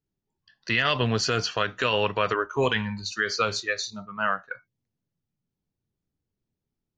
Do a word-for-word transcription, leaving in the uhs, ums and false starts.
The album was certified gold by the Recording Industry Association of America.